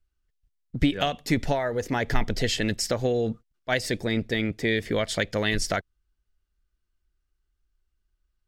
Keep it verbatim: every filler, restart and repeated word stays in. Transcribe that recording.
be yeah. up to par with my competition. It's the whole bicycling thing too. If you watch like the Landstock